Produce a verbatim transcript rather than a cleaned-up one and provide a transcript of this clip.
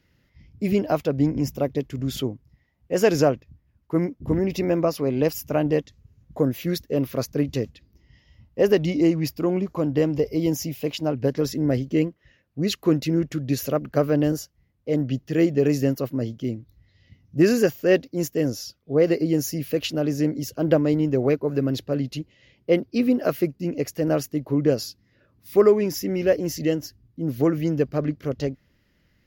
even after being instructed to do so. As a result, com community members were left stranded, confused and frustrated. As the D A, we strongly condemn the A N C factional battles in Mahikeng, which continue to disrupt governance and betray the residents of Mahikeng. This is the third instance where the A N C factionalism is undermining the work of the municipality and even affecting external stakeholders, following similar incidents involving the public protector.